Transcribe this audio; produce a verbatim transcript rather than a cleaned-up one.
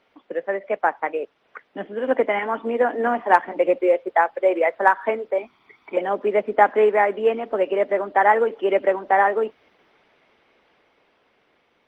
Pero ¿sabes qué pasa? Que nosotros lo que tenemos miedo no es a la gente que pide cita previa, es a la gente que no pide cita previa y viene porque quiere preguntar algo y quiere preguntar algo y